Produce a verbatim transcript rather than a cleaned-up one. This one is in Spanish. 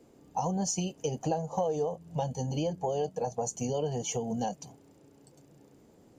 Aun así, el clan Hoyo mantendría el poder tras bastidores del shogunato.